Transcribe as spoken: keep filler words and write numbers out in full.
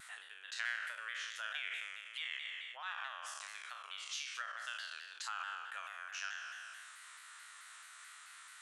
And in the Terran Federation's idea from the beginning, why else did the company's chief representative, the Taiwan governor, Chen,